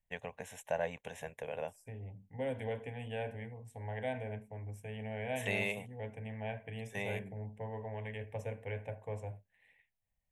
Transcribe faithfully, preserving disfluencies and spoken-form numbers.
Yo creo que es estar ahí presente, ¿verdad? Sí, bueno, tú igual tienes ya tus hijos que son más grandes, en el fondo, seis y nueve años, así Sí, que igual tenés más experiencia y sabes sí. como un poco cómo le quieres pasar por estas cosas.